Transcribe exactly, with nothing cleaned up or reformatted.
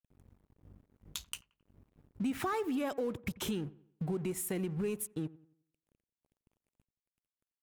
di five year old pikin go dey celebrate im